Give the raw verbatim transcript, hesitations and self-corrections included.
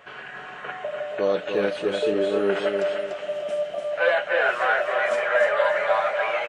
Broadcast receivers.